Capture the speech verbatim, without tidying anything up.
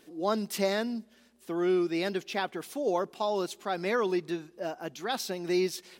one ten through the end of chapter four, Paul is primarily de- uh, addressing these